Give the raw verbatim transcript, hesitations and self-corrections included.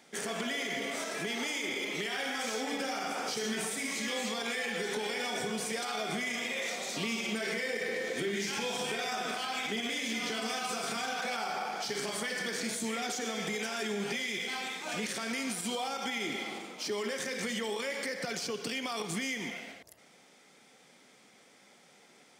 מחבלים, ממי? מאיימן עודה שמסית יום וליל וקורא לאוכלוסייה הערבית להתנגד ולשפוך דם? ממי? מג'מאל זחאלקה שחפץ בחיסולה של המדינה היהודית? מחנין זועבי שהולכת ויורקת על שוטרים ערבים?